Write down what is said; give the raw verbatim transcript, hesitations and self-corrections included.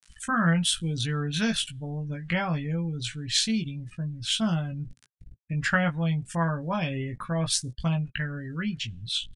inference was irresistible that Gallia was receding from the sun and traveling far away across the planetary regions.